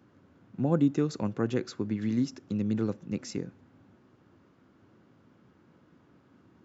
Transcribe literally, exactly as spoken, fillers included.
More details on projects will be released in the middle of next year.